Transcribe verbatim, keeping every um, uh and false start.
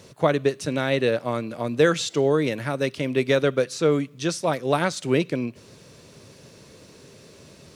quite a bit tonight uh, on, on their story and how they came together. But so just like last week, and